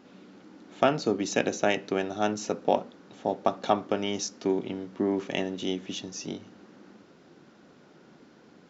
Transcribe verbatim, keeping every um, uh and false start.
funds will be set aside to enhance support for companies to improve energy efficiency